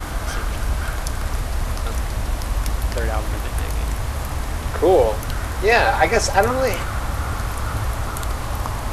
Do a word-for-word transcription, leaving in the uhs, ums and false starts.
Third album I've been digging. Cool. Yeah, I guess I don't really.